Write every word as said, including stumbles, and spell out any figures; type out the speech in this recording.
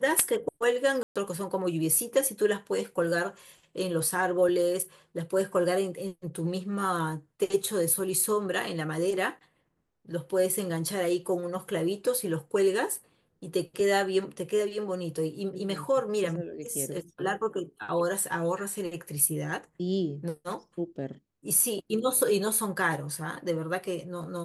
que cuelgan, otros que son como lluviecitas y tú las puedes colgar en los árboles, las puedes colgar en, en tu misma techo de sol y sombra, en la madera, los puedes enganchar ahí con unos clavitos y los cuelgas y te queda bien, te queda bien bonito. Y, y Sí, mejor, mira, eso es lo que es quiero. solar porque ahorras, ahorras electricidad, Sí, ¿no? súper. Y sí, y no, so- y no son caros, ¿ah? De verdad que no, no,